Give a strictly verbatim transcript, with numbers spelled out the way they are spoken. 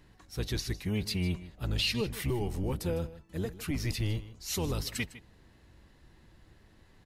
such as security, an assured flow of water, electricity, solar street